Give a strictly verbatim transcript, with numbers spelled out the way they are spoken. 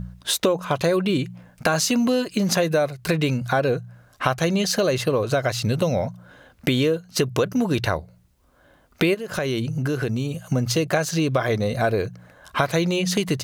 Stuck हाथायाव दि दासिमबो इनसाइडार trading आरो हाथायनि सोलाय-सोल' जागासिनो दङ, बेयो जोबोद मुगैथाव। बे रोखायै गोहोनि मोनसे गाज्रि बाहायनाय आरो हाथायनि सैथोथि